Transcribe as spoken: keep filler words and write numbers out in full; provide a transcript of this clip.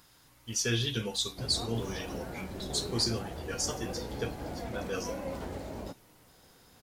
Il s'agit de morceaux bien souvent d'origine rock, transposés dans l'univers synthétique d'Apoptygma Berzerk.